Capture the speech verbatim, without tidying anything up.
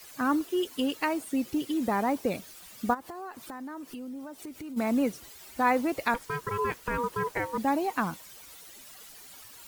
ᱟᱢ ᱠᱤ ᱮ ᱟᱭ C T E ᱫᱟᱨᱟᱭᱛᱮ ᱵᱟᱛᱟᱣᱟᱜ ᱥᱟᱱᱟᱢ ᱤᱭᱩᱱᱤᱵᱷᱟᱨᱥᱤᱴᱤ ᱢᱮᱱᱮᱡᱰ ᱯᱨᱟᱭᱵᱷᱮᱴ ᱟᱥᱲᱟ ᱠᱚᱨᱮᱱᱟᱜ ᱛᱟᱹᱞᱤᱠᱟᱢ ᱮᱢ ᱫᱟᱲᱮᱭᱟᱜᱼᱟ ?